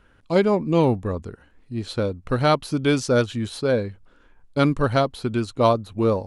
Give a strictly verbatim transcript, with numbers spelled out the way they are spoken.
"I don't know, brother," he said. "Perhaps it is as you say, and perhaps it is God's will.